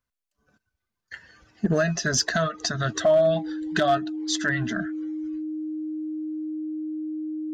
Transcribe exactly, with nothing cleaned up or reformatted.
He lent his coat to the tall, gaunt stranger.